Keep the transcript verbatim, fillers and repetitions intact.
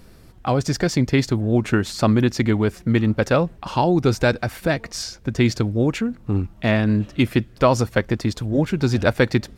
I was discussing Taste of Water some minutes ago with Milind Patel. How does that affect the taste of water? Mm. And if it does affect the taste of water, does it affect it